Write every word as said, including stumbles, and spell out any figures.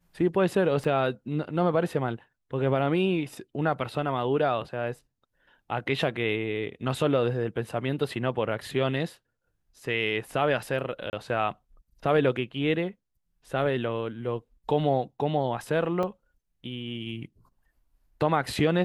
Sí, puede ser, o sea, no, no me parece mal, porque para mí s- una persona madura, o sea, es aquella que no solo desde el pensamiento, sino por acciones, se sabe hacer, eh, o sea, sabe lo que quiere, sabe lo, lo, cómo, cómo hacerlo y toma acciones